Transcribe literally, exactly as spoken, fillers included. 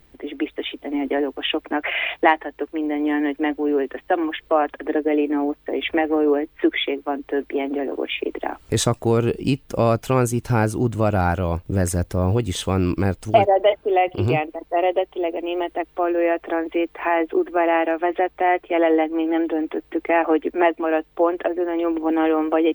és biztosítani a gyalogosoknak. Láthattuk mindannyian, hogy megújult a Szamospart, a Dragalina utca is megújult, szükség van több ilyen gyalogos hídra. És akkor itt a tranzitház udvarára vezet a, hogy is van, mert... Eredetileg uh-huh. igen, tehát eredetileg a Németek Pallója tranzitház udvarára vezetett, jelenleg még nem döntöttük el, hogy megmaradt pont azon a nyomvonalon, vagy egy